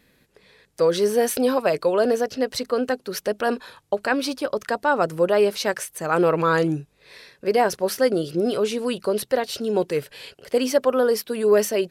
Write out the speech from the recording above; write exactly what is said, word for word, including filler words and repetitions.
To, že ze sněhové koule nezačne při kontaktu s teplem okamžitě odkapávat voda, je však zcela normální. Videa z posledních dní oživují konspirační motiv, který se podle listu U S A